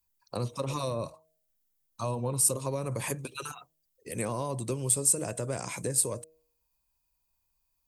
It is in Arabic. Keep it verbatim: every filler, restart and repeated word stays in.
انا الصراحه، اه ما انا الصراحه بقى انا بحب ان انا يعني اقعد قدام المسلسل اتابع احداثه.